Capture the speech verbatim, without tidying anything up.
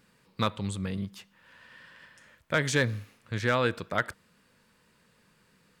na tom zmeniť. Takže žiaľ je to tak.